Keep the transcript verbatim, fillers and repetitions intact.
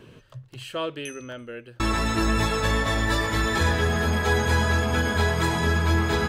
He shall be remembered.